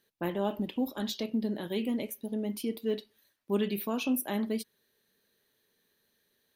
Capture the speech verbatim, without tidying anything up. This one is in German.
Weil dort mit hoch ansteckenden Erregern experimentiert wird, wurde die Forschungseinrichtung